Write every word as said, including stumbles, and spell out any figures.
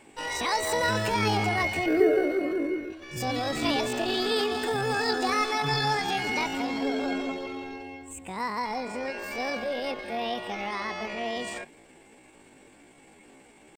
Час смолкает в окну, слушая скрипку, да наложит вздохну. Скажут с улыбкой храбрый